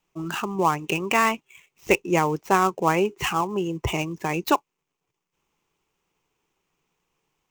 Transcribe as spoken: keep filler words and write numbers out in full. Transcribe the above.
紅磡環境街食油炸鬼炒麵艇仔粥